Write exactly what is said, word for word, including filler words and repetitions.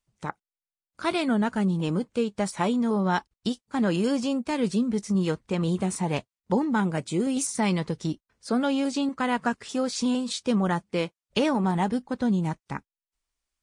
た。彼の中に眠っていた才能は一家の友人たる人物によって見出され、ボンバンがじゅういっさいの時、その友人から学費を支援してもらって絵を学ぶことになった。